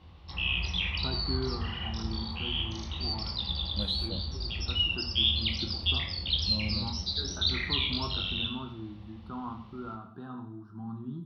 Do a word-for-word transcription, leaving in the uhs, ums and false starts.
Pas que euh, envoyer des messages pour. Euh, ouais, c'est ça. Je sais pas si toi tu utilises que pour ça. Non, non. À chaque fois que moi, personnellement, j'ai du temps un peu à perdre ou je m'ennuie,